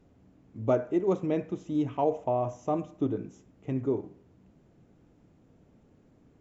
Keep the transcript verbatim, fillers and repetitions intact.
but it was meant to see how far some students can go